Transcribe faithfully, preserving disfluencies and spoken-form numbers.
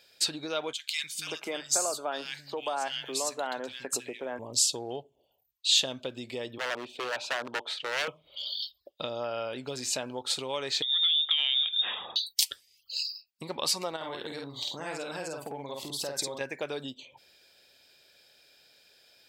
Ez, hogy igazából csak ilyen feladvány, ilyen feladvány szobák, lazán összekötésre van szó, sem pedig egy valamiféle sandboxról, uh, igazi sandboxról, és inkább azt mondanám, hogy nehezen, nehezen fogom meg a frusztrációt, de hogy így